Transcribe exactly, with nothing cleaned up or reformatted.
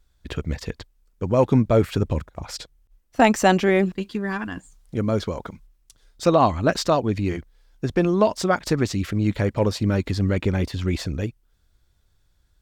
to admit it. But welcome both to the podcast. Thanks, Andrew. Thank you for having us. You're most welcome. So Lara, let's start with you. There's been lots of activity from U K policymakers and regulators recently.